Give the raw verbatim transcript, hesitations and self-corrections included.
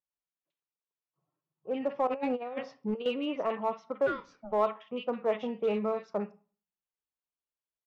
In the following years, navies and hospitals bought decompression chambers,